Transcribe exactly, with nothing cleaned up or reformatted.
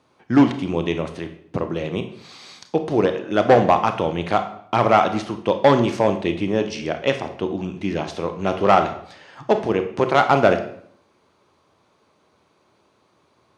l'ultimo dei nostri problemi, oppure la bomba atomica avrà distrutto ogni fonte di energia e fatto un disastro naturale, oppure potrà andare